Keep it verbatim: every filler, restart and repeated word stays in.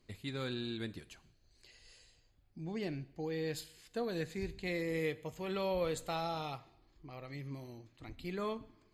Ejido el veintiocho. Muy bien, pues tengo que decir que Pozuelo está ahora mismo tranquilo,